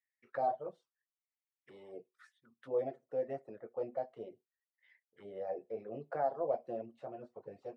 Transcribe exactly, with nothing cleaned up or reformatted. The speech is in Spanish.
carros, eh, pues, tú obviamente tú debes tener en cuenta que eh, al- el- un carro va a tener mucha menos potencia